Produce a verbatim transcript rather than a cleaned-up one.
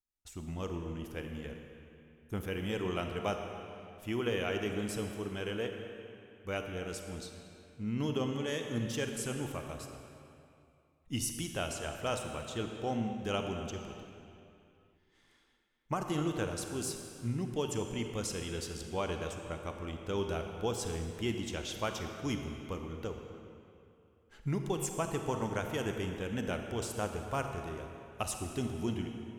sub mărul unui fermier. Când fermierul l-a întrebat: fiule, ai de gând să-mi furi merele? Băiatul i-a răspuns: nu, domnule, încerc să nu fac asta. Ispita se afla sub acel pom de la bun început. Martin Luther a spus: nu poți opri păsările să zboare deasupra capului tău, dar poți să le împiedici a-și face cuib în părul tău. Nu poți scoate pornografia de pe internet, dar poți sta departe de ea, ascultând cuvântul